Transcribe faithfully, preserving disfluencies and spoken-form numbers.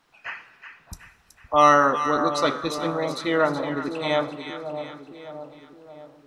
are what looks like piston rings here on the end of the cam.